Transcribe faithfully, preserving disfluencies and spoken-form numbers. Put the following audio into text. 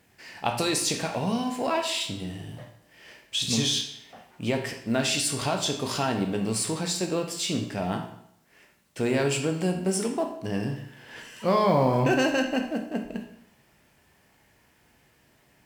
A to jest ciekawe. O, właśnie. Przecież no. jak nasi słuchacze kochani będą słuchać tego odcinka, to ja już będę bezrobotny. O.